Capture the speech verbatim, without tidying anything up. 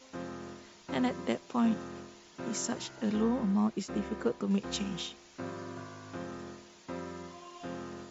And at that point, with such a low amount, it's difficult to make change.